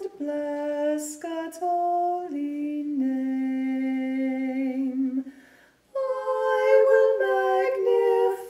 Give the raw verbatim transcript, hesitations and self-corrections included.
Bless God's holy name. I will magnify